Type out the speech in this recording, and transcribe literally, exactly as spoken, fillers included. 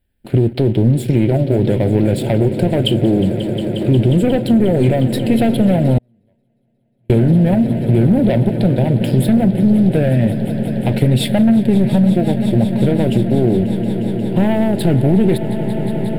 그리고 또 논술 이런 거 내가 원래 잘 못해가지고, 그리고 논술 같은 경우 이런 특기자 전형은 열 명? 열 명도 안 뽑던데 한 두세 명 뽑는데 아 괜히 시간 낭비하는 거 같고 막 그래가지고 아 잘 모르겠어.